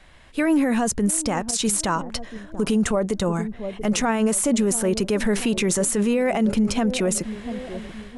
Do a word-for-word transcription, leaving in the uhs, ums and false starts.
Hearing her husband's steps, she stopped, looking toward the door, and trying assiduously to give her features a severe and contemptuous